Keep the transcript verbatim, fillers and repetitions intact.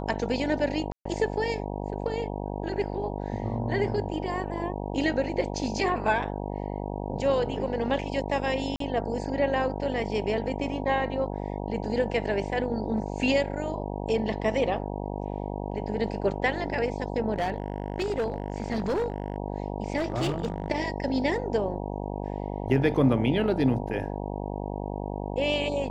atropelló a una perrita y se fue, se fue, la dejó, la dejó tirada y la perrita chillaba. Yo digo, menos mal que yo estaba ahí, la pude subir al auto, la llevé al veterinario, le tuvieron que atravesar un, un fierro en las caderas, le tuvieron que cortar la cabeza femoral, pero se salvó. ¿Y sabes ah. qué? Está caminando. ¿Y es de condominio o lo tiene usted? Eh,